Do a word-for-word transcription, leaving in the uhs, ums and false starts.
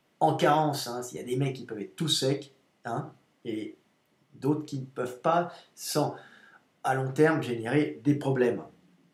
en carence, hein, s'il y a des mecs qui peuvent être tout secs, hein, et d'autres qui ne peuvent pas, sans à long terme générer des problèmes.